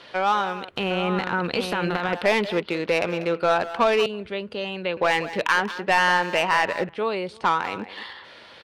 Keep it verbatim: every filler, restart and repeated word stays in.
Um, in um, Islam that my parents would do. They, I mean, they would go out partying, drinking. They went to Amsterdam. They had a joyous time.